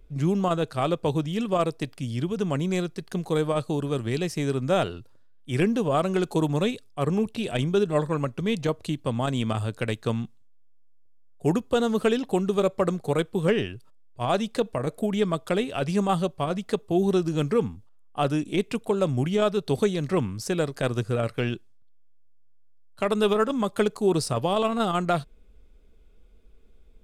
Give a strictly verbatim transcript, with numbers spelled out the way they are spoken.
June மாத காலப்பகுதியில் வாரத்திற்கு இருபது மணி நேரத்திற்கும் குறைவாக ஒருவர் வேலை செய்திருந்தால் இரண்டு வாரங்களுக்கு ஒரு முறை அறுநூற்றி ஐம்பது டாலர்கள் மட்டுமே ஜாப் கீப்பர் மானியமாக கிடைக்கும். கொடுப்பனவுகளில் கொண்டுவரப்படும் குறைப்புகள் பாதிக்கப்படக்கூடிய மக்களை அதிகமாக பாதிக்கப் போகிறது என்றும் அது ஏற்றுக்கொள்ள முடியாத தொகை என்றும் சிலர் கருதுகிறார்கள். கடந்த வருடம் மக்களுக்கு ஒரு சவாலான ஆண்டாக